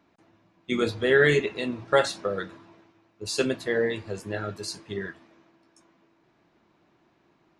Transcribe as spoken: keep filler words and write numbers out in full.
He was buried in Pressburg; the cemetery has now disappeared.